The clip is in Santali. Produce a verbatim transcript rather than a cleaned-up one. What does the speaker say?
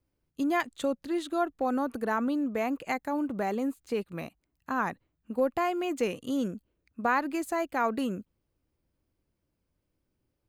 ᱤᱧᱟᱜ ᱪᱷᱚᱛᱛᱤᱥᱜᱚᱲ ᱯᱚᱱᱚᱛ Gramin bank account balance check ᱢᱮ ᱟᱨ ᱜᱚᱴᱟᱭ ᱢᱮ ᱡᱮ ᱤᱧ ᱵᱟᱨᱜᱮᱥᱟᱭ ᱠᱟᱹᱣᱰᱤᱧ